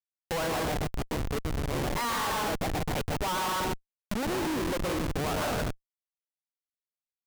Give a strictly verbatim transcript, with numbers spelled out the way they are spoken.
or like ask, why, what are you looking for?